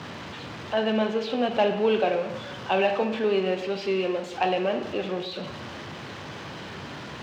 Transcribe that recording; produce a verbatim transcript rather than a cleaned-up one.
Además de su natal búlgaro, habla con fluidez los idiomas alemán y ruso.